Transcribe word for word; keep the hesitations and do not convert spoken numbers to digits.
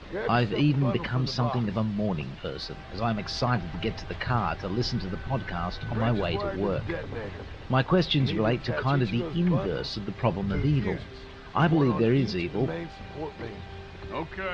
I've even become something of a morning person, as I'm excited to get to the car to listen to the podcast on my way to work. My questions relate to kind of the inverse of the problem of evil. I believe there is evil. Okay.